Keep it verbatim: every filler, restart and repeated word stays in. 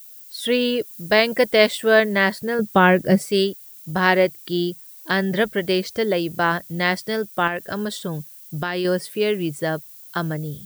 ꯁ꯭ꯔꯤ Venkateswara national park ꯑꯁꯤ ꯚꯥꯔꯠꯀꯤ ꯑꯟꯙ꯭ꯔ ꯄ꯭ꯔꯗꯦꯁꯇ ꯂꯩꯕ ꯅꯦꯁꯅꯦꯜ ꯄꯥꯔꯛ ꯑꯃꯁꯨꯡ ꯕꯥꯏꯑꯣꯁꯐꯤꯌꯔ ꯔꯤꯖꯔꯚ ꯑꯃꯅꯤ꯫